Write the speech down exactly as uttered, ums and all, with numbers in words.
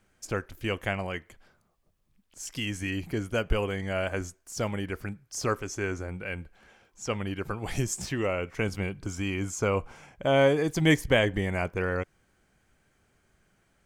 start to feel kind of like skeezy, because that building uh, has so many different surfaces and and so many different ways to uh, transmit disease. So uh, it's a mixed bag being out there.